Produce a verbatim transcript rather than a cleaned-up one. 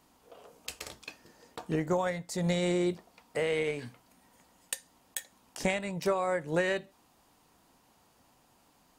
You're going to need a canning jar lid,